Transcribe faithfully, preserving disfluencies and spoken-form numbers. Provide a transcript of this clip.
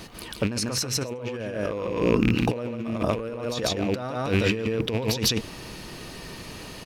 A dneska se stalo, že kolem projela tři auta, takže toho třetí